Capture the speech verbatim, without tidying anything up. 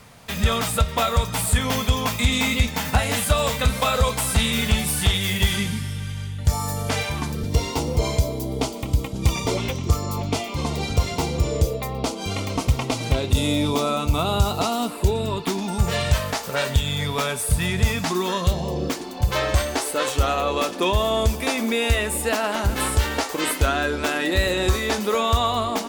Идешь за порог всюду иней, а из окон порог синий-синий. Ходила на охоту, хранила серебро, сажала тонкий месяц, хрустальное ведро.